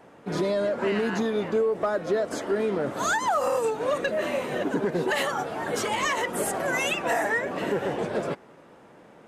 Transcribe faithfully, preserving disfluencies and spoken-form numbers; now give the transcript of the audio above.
Janet, we need you to do it by Jet Screamer. Oh! Well, Jet Screamer!